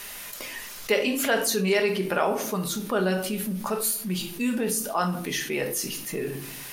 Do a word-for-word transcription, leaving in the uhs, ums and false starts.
Der inflationäre Gebrauch von Superlativen kotzt mich übelst an, beschwert sich Till.